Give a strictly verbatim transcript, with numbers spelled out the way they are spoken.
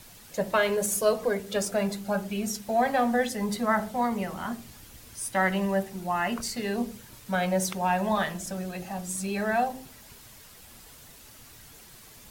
To find the slope, we're just going to plug these four numbers into our formula, starting with y two minus y one. So we would have zero